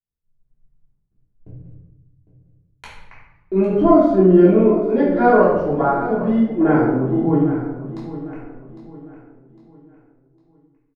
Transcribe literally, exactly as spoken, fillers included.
Ntoos mmienu ne carrot baako bi na obi hɔ yi.